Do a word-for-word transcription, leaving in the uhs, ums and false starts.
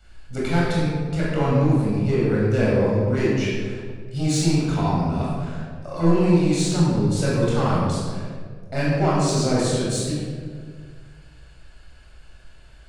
The captain kept on moving here and there on the bridge. He seemed calm enough, only he stumbled several times, and once as I stood still,